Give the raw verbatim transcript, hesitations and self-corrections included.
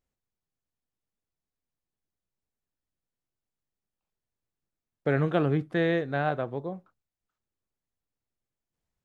¿Pero nunca los viste nada tampoco?